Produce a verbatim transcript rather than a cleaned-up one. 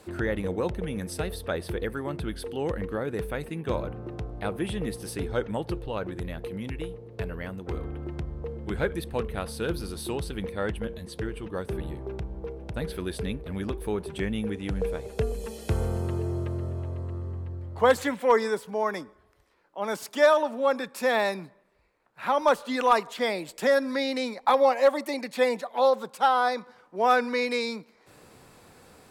creating a welcoming and safe space for everyone to explore and grow their faith in God. Our vision is to see hope multiplied within our community and around the world. We hope this podcast serves as a source of encouragement and spiritual growth for you. Thanks for listening, and we look forward to journeying with you in faith. Question for you this morning. On a scale of one to ten, how much do you like change? ten meaning I want everything to change all the time. one meaning